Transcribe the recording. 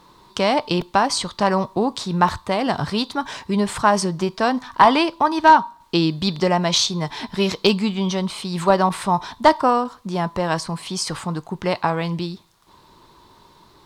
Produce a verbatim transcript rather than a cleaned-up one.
et pas sur talons hauts qui martèlent, rythme, une phrase détonne, allez, on y va. Et bip de la machine, rire aigu d'une jeune fille, voix d'enfant, d'accord, dit un père à son fils sur fond de couplet R and B.